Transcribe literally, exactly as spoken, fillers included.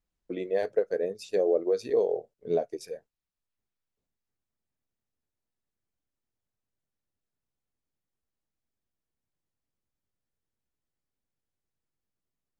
línea de preferencia o algo así, o en la que sea.